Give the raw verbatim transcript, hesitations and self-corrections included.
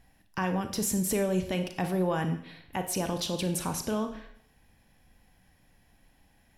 I want to sincerely thank everyone at Seattle Children's Hospital